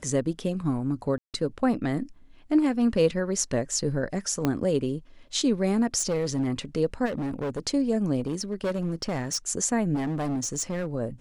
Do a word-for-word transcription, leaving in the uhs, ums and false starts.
Zebby came home according to appointment, and having paid her respects to her excellent lady, she ran upstairs and entered the apartment where the two young ladies were getting the tasks assigned them by Missus Harewood.